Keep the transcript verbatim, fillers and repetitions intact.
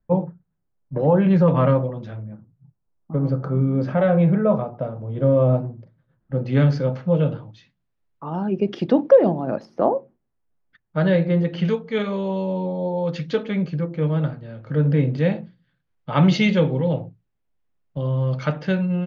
어? 멀리서 바라보는 장면. 그러면서 그 아, 사랑이 흘러갔다. 뭐 이러한 그런 뉘앙스가 품어져 나오지. 아, 이게 기독교 영화였어? 아니야, 이게 이제 기독교, 직접적인 기독교만 아니야. 그런데 이제 암시적으로, 어, 같은